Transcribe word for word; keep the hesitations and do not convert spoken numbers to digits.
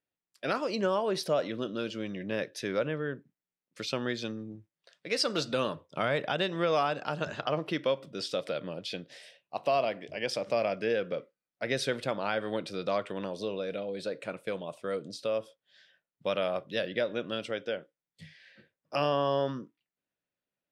And I, you know, I always thought your lymph nodes were in your neck too. I never, for some reason, I guess I'm just dumb. All right. I didn't realize, I don't, I don't keep up with this stuff that much. And I thought, I, I guess I thought I did, but I guess every time I ever went to the doctor when I was little, they'd always like kind of feel my throat and stuff. But uh, yeah, you got lymph nodes right there. Um,